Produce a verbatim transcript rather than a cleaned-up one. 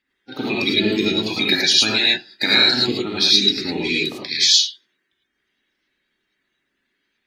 com el primer ordinador fabricat a Espanya carregat amb programació i tecnologia pròpies.